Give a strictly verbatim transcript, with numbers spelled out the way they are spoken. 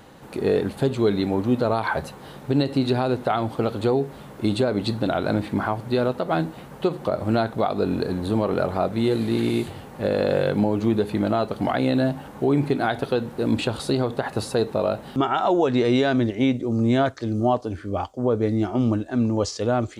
الفجوة اللي موجودة راحت. بالنتيجة هذا التعاون خلق جو إيجابي جدا على الأمن في محافظة ديالى. طبعا تبقى هناك بعض الزمر الإرهابية اللي موجودة في مناطق معينة ويمكن أعتقد مشخصيها وتحت السيطرة. مع أول أيام العيد أمنيات للمواطن في بعقوبة بأن يعم الأمن والسلام في